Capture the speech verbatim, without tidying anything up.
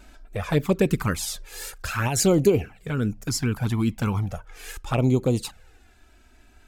네, hypotheticals, 가설들이라는 뜻을 가지고 있다고 합니다. 발음 교육까지